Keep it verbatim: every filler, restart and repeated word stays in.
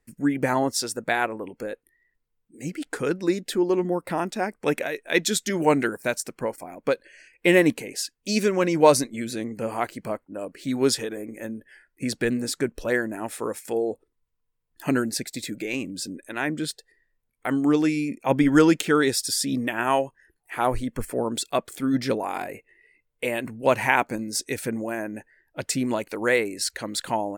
rebalances the bat a little bit, maybe could lead to a little more contact. Like, I, I just do wonder if that's the profile. But in any case, even when he wasn't using the hockey puck nub, he was hitting, and he's been this good player now for a full one hundred sixty-two games. And, and I'm just, I'm really, I'll be really curious to see now how he performs up through July and what happens if and when a team like the Rays comes calling